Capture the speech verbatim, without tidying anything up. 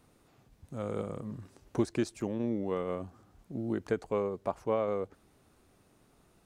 euh, pose question ou, euh, ou est peut-être euh, parfois euh,